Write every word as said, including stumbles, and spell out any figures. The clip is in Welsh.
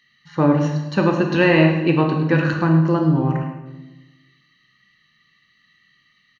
Ffordd tyfodd y dref i fod yn gyrchfan glyngor.